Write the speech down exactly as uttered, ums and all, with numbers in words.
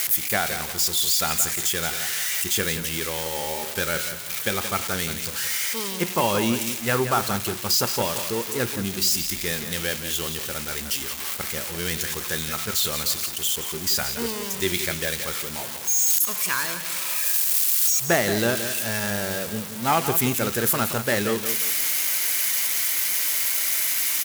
ficcare, no? Questa sostanza che c'era, che c'era in giro per, per l'appartamento. E poi gli ha rubato anche il passaporto e alcuni vestiti che ne aveva bisogno per andare in giro, perché ovviamente coltelli una persona, sei tutto sporco di sangue, ti devi cambiare in qualche modo. Ok. Bell, eh, una volta finita la telefonata, Bello